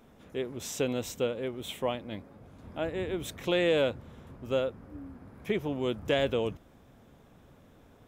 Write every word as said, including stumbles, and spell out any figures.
It was sinister, it was frightening. Uh, it, it was clear that people were dead or